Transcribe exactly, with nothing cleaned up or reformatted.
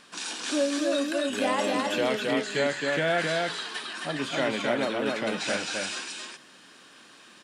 Jack, Jack, Jack, Jack. I'm just trying to, I'm not really trying to say.